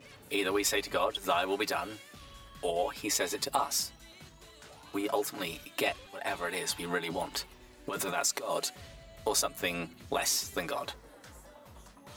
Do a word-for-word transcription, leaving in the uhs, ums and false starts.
Either we say to God, thy will be done, or he says it to us. We ultimately get whatever it is we really want, whether that's God or something less than God.